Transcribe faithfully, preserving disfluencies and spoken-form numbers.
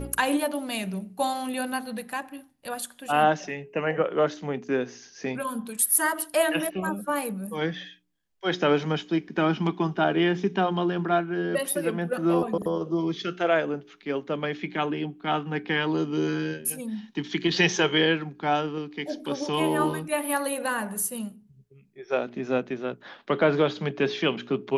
A Ilha do Medo, com Leonardo DiCaprio. Eu acho que tu já Ah, viste. sim, também go- gosto muito desse, sim. Pronto, sabes? É a Esse mesma tu, vibe. pois, pois estavas-me a explicar, estavas-me a contar esse e estava-me a lembrar eh, Pensei eu, precisamente pro- do, olha, do Shutter Island, porque ele também fica ali um bocado naquela de, sim. tipo, ficas sem saber um bocado o que é que O se que, o que passou. realmente é a realidade, sim. Exato, exato, exato. Por acaso gosto muito desses filmes, que depois